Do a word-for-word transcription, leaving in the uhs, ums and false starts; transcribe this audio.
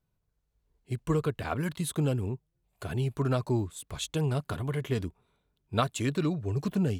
ఇప్పుడొక టాబ్లెట్ తీసుకున్నాను, కానీ ఇప్పుడు నాకు స్పష్టంగా కనపడట్లేదు. నా చేతులు వణుకుతున్నాయి.